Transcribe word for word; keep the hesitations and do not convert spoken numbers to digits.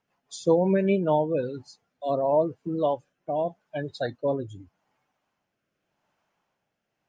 So many novels are all full of talk and psychology.